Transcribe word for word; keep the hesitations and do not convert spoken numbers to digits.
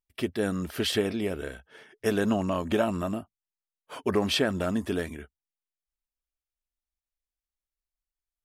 säkert en försäljare eller någon av grannarna, och de kände han inte längre.